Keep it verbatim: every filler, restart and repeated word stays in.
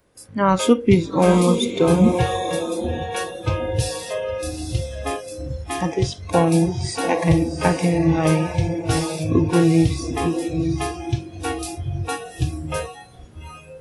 Now soup is almost done at this point. I can add in my ugu leaves.